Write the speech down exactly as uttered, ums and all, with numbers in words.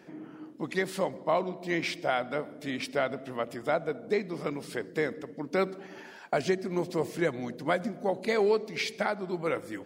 Porque São Paulo tinha estrada, tinha estrada privatizada desde os anos setenta, portanto, a gente não sofria muito, mas em qualquer outro estado do Brasil,